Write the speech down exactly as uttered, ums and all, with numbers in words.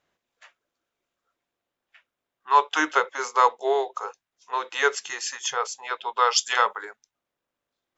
Но ты-то пиздаболка, ну детские сейчас нету дождя, блин.